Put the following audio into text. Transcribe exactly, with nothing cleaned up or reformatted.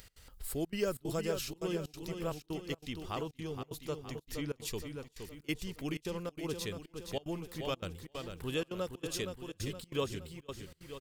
Phobia দুই হাজার ষোলোয় মুক্তিপ্রাপ্ত একটি ভারতীয় মনস্তাত্ত্বিক থ্রিলার ছবি। এটি পরিচালনা করেছেন পবন কৃপালানি, প্রযোজনা করেছেন ভিকি রজনী।